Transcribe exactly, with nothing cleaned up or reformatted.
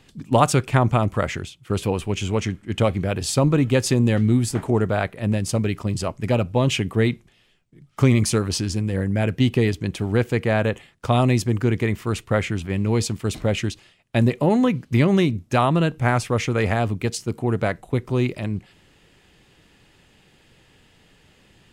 Lots of compound pressures, first of all, which is what you're, you're talking about, is somebody gets in there, moves the quarterback, and then somebody cleans up. They got a bunch of great cleaning services in there, and Madubuike has been terrific at it. Clowney's been good at getting first pressures, Van Noy some first pressures, and the only the only dominant pass rusher they have who gets to the quarterback quickly and